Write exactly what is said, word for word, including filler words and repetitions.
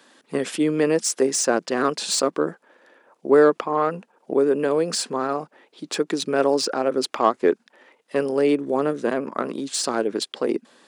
In a few minutes they sat down to supper, whereupon, with a knowing smile, he took his medals out of his pocket and laid one of them on each side of his plate.